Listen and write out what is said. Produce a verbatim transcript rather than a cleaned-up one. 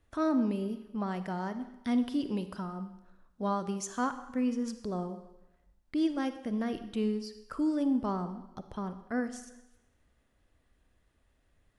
Calm me, my God, and keep me calm, while these hot breezes blow. Be like the night dew's cooling balm upon earth's